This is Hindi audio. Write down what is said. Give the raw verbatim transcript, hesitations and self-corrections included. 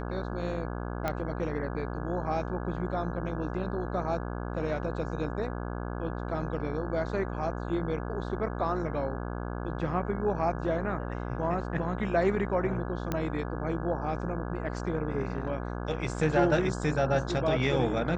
हैं, उसमें टाके वाके लगे रहते हैं, तो वो हाथ वो कुछ भी काम करने को बोलती है तो उसका हाथ चले जाता है चलते चलते, तो काम कर देते हो। वैसा एक हाथ चाहिए मेरे को, उसके ऊपर कान लगाओ, तो जहाँ पे भी वो हाथ जाए ना वहाँ वहाँ की लाइव रिकॉर्डिंग मेरे को सुनाई दे, तो भाई वो हाथ ना मैं अपनी एक्स के घर में भेज दूंगा। तो इससे ज्यादा इससे ज्यादा अच्छा तो ये होगा ना